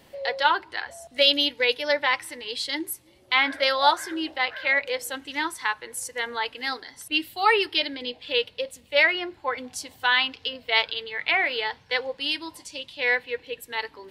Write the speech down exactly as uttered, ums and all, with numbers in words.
a dog does. They need regular vaccinations, and they will also need vet care if something else happens to them, like an illness. Before you get a mini pig, it's very important to find a vet in your area that will be able to take care of your pig's medical needs.